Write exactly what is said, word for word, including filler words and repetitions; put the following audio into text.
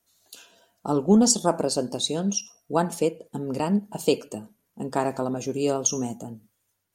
Algunes representacions ho han fet amb gran efecte, encara que la majoria els ometen.